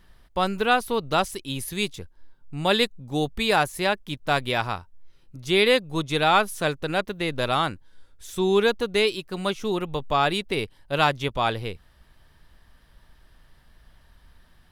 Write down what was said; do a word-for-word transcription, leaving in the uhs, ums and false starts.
पंदरां सौ दस ईस्वी च मलिक गोपी आसेआ कीता गेआ हा, जेह्‌ड़े गुजरात सल्तनत दे दुरान सूरत दे इक मश्हूर बपारी ते राज्यपाल हे।